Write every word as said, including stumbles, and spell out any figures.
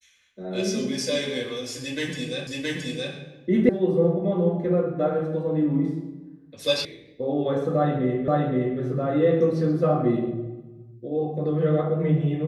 É sobre isso aí mesmo, se divertir, né? Se divertir, né? E tem a explosão, como é o nome, que ela dá aquela explosão de luz. Flash. Ou essa daí mesmo, daí mesmo. Essa daí é que eu não sei usar mesmo. Ou quando eu vou jogar com o menino.